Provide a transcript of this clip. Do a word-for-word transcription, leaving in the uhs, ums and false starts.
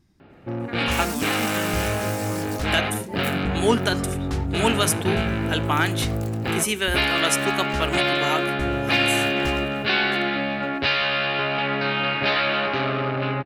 तत्व, मूल तत्व, मूल वस्तु, अल्पांश, किसी व- वस्तु का प्रमुख भाग,